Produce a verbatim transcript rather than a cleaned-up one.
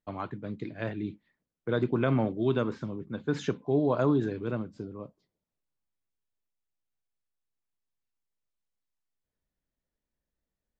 معاك البنك الاهلي، الفرق دي كلها موجوده بس ما بتنافسش بقوه قوي زي بيراميدز دلوقتي.